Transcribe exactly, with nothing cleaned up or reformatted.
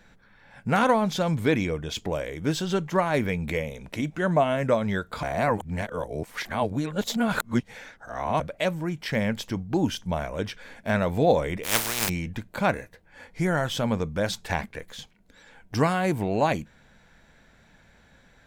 Not on some video display. This is a driving game. Keep your mind on your car. Now let's not have every chance to boost mileage and avoid every need to cut it. Here are some of the best tactics. Drive light.